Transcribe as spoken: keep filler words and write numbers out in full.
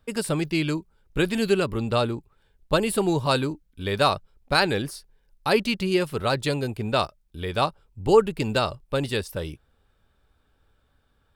స్థానిక సమితిలు, ప్రతినిధుల బృందాలు, పని సమూహాలు లేదా ప్యానెల్స్ ఐటిటిఎఫ్ రాజ్యాంగం కింద లేదా బోర్డు కింద పనిచేస్తాయి.